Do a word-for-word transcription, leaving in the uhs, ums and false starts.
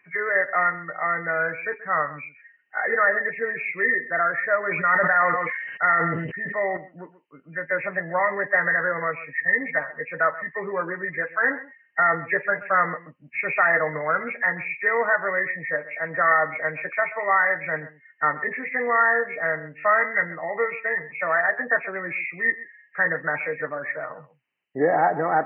to do it on on uh, sitcoms. Uh, you know, I think it's really sweet that our show is not about um, people that there's something wrong with them and everyone wants to change them. It's about people who are really different, um, different from societal norms, and still have relationships and jobs and successful lives and um, interesting lives and fun and all those things. So I, I think that's a really sweet kind of message of our show. Yeah, no,